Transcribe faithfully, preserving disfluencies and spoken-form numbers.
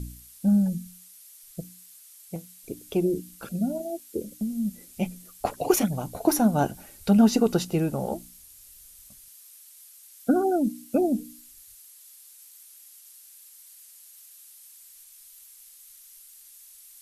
うん。やっていけるかなって。うん。え、ココさんはココさんはどんなお仕事してるの？うん、うん。